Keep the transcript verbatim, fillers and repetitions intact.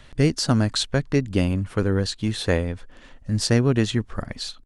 State some expected gain for the risk you save, and say what is your price.